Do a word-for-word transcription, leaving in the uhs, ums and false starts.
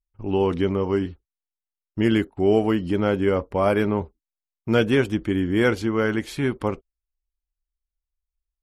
Логиновой, Меликовой, Геннадию Опарину, Надежде Переверзевой, Алексею Порт...